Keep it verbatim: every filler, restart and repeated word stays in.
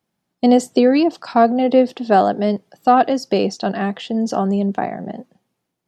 In his theory of cognitive development, thought is based on actions on the environment.